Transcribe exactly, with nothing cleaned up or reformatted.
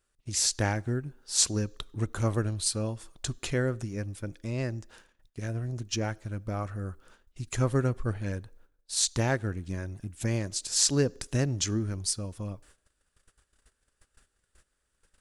He staggered, slipped, recovered himself, took care of the infant, and, gathering the jacket about her, he covered up her head, staggered again, advanced, slipped, then drew himself up.